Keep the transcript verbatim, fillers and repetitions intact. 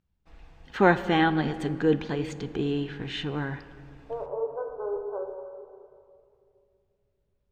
For a family, it's a good place to be, for sure.